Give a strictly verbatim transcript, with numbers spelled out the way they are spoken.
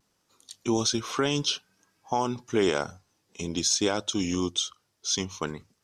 He was a French horn player in the Seattle Youth Symphony.